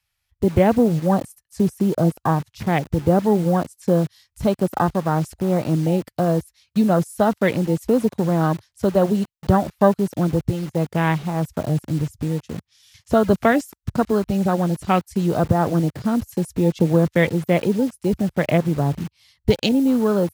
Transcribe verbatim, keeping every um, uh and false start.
The devil wants to see us off track. The devil wants to take us off of our square and make us, you know, suffer in this physical realm so that we don't focus on the things that God has for us in the spiritual. So the first couple of things I want to talk to you about when it comes to spiritual warfare is that it looks different for everybody. The enemy will